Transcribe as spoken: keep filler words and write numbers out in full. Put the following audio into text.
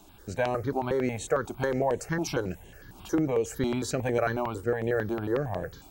down, people maybe start to pay more attention to those fees, something that I know is very near and dear to your heart.